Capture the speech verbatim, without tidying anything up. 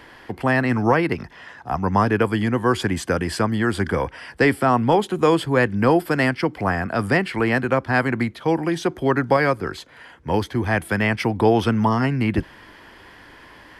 plan in writing. I'm reminded of a university study some years ago. They found most of those who had no financial plan eventually ended up having to be totally supported by others. Most who had financial goals in mind needed